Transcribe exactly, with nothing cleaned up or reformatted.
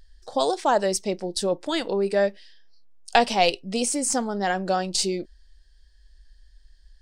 qualify those people to a point where we go, okay, this is someone that I'm going to